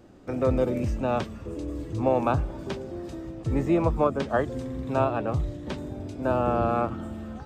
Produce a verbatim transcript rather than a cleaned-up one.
Meron daw na-release na MoMA, Museum of Modern Art, na ano, na